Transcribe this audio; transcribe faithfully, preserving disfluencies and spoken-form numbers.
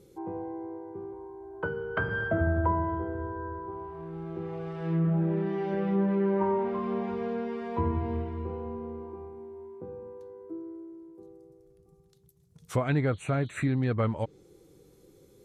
Vor einiger Zeit fiel mir beim